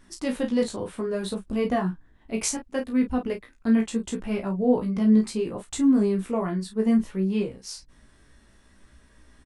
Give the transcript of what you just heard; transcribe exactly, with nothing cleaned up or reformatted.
differed little from those of Breda, except that the Republic undertook to pay a war indemnity of two million florins within three years.